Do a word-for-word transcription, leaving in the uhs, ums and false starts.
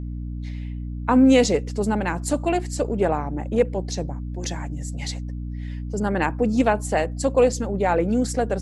A měřit, to znamená, cokoliv, co uděláme, je potřeba pořádně změřit. To znamená podívat se, cokoliv jsme udělali, newsletter